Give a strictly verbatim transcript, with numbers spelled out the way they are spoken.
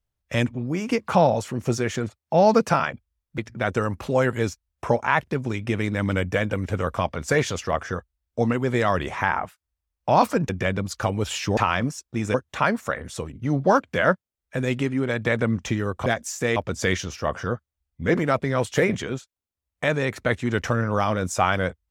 And we get calls from physicians all the time that their employer is proactively giving them an addendum to their compensation structure, or maybe they already have. Often addendums come with short times. These are time frames. So you work there and they give you an addendum to your that same compensation structure. Maybe nothing else changes. And they expect you to turn it around and sign it